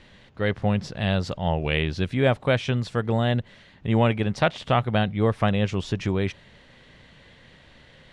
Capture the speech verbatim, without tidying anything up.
Great points as always. If you have questions for Glenn and you want to get in touch to talk about your financial situation,